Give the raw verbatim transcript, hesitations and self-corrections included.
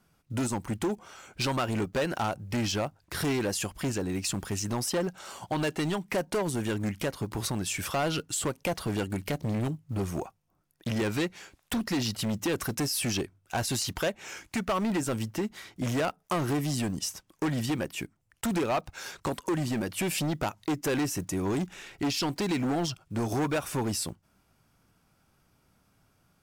Deux ans plus tôt, Jean-Marie Le Pen a déjà créé la surprise à l'élection présidentielle en atteignant quatorze virgule quatre pour cent des suffrages, soit quatre virgule quatre millions de voix. Il y avait toute légitimité à traiter ce sujet, à ceci près que parmi les invités, il y a un révisionniste, Olivier Mathieu. Tout dérape quand Olivier Mathieu finit par étaler ses théories et chanter les louanges de Robert Forisson.